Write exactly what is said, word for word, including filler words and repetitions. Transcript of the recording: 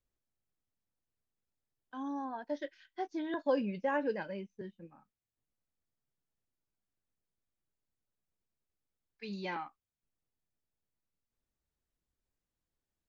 哦，它是它其实和瑜伽是有点类似，是吗？不一样。